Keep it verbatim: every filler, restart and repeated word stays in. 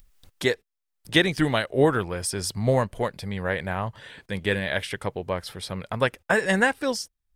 get getting through my order list is more important to me right now than getting an extra couple bucks for some. I'm like, I, and that feels